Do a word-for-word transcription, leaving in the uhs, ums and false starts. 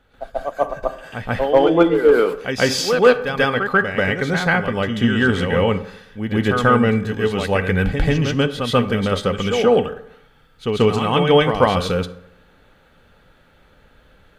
I, Only you. I, I slipped down, down a creek bank, bank, and this happened like two years ago, and we determined, we determined it was, it was like an impingement, something, something messed up in the shoulder. So it's, so it's an ongoing process. process.